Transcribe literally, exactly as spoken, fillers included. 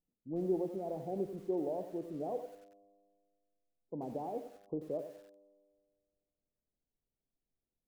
When you're working out at home, if you feel lost working out, for my guys, push-ups.